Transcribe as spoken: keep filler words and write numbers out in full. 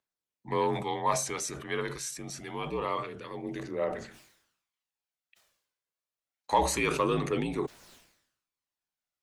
Bom, bom. Nossa, essa primeira vez que eu assisti no cinema eu adorava, eu dava muita risada, cara. Qual que você ia falando pra mim que eu